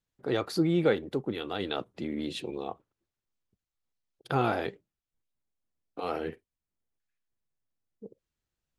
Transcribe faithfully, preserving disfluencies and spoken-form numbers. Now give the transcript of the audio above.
屋久杉以外に特にはないなっていう印象が。はい。はい。